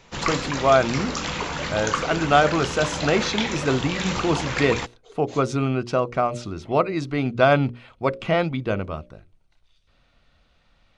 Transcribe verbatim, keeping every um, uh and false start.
twenty-one. Uh, it's undeniable. Assassination is the leading cause of death for KwaZulu-Natal councillors. What is being done? What can be done about that?